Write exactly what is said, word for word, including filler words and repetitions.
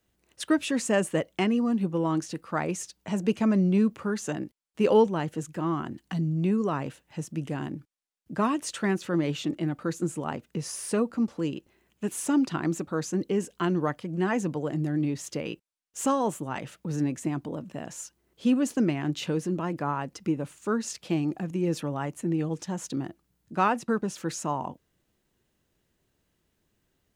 Scripture says that anyone who belongs to Christ has become a new person. The old life is gone. A new life has begun. God's transformation in a person's life is so complete that sometimes a person is unrecognizable in their new state. Saul's life was an example of this. He was the man chosen by God to be the first king of the Israelites in the Old Testament. God's purpose for Saul